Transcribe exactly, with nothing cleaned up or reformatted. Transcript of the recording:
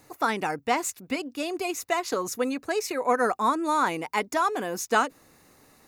Find our best big game day specials when you place your order online at Domino's dot com.